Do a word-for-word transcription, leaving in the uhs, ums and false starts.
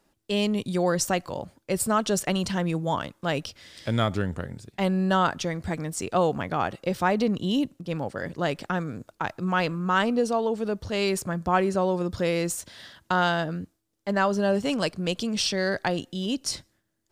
in your cycle. It's not just anytime you want, like, and not during pregnancy and not during pregnancy. Oh my God. If I didn't eat, game over. Like I'm, I, my mind is all over the place. My body's all over the place. Um, and that was another thing, like making sure I eat